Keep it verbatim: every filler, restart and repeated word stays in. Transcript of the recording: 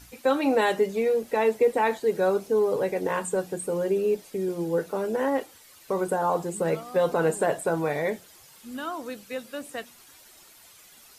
Filming that, did you guys get to actually go to like a NASA facility to work on that? Or was that all just like no. built on a set somewhere? No, we built the set